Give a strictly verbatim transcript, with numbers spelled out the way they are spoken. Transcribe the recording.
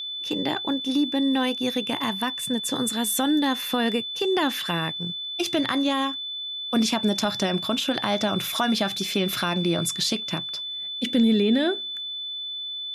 Kinder und liebe neugierige Erwachsene zu unserer Sonderfolge Kinderfragen. Ich bin Anja und ich habe eine Tochter im Grundschulalter und freue mich auf die vielen Fragen, die ihr uns geschickt habt. Ich bin Helene